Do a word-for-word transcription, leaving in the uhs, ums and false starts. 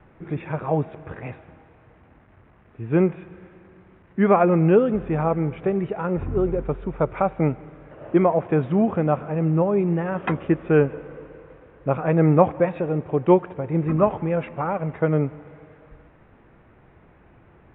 wirklich herauspressen. Sie sind überall und nirgends, sie haben ständig Angst, irgendetwas zu verpassen, immer auf der Suche nach einem neuen Nervenkitzel, nach einem noch besseren Produkt, bei dem sie noch mehr sparen können.